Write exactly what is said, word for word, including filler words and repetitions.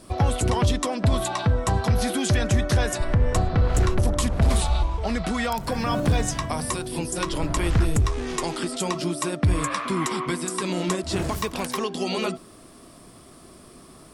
Tu peux ranger ton douze, comme Zizou, je viens du treize. Faut que tu te pousses, on est bouillant comme la braise. A sept fond sept, je rentre pété. En Christian Giuseppe, tout baiser c'est mon métier. Le parc des Princes, Vélodrome, on a le